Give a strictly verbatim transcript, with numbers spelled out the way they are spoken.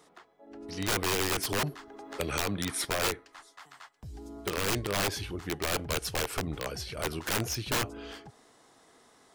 Die Liga wäre jetzt rum, dann haben die zwei dreiunddreißig und wir bleiben bei zwei fünfunddreißig. Also ganz sicher